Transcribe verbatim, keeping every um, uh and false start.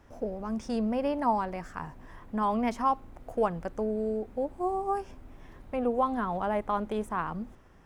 โหบางทีไม่ได้นอนเลยค่ะน้องเนี่ยชอบข่วนประตูโอ้ยไม่รู้ว่าเหงาอะไรตอนตีสาม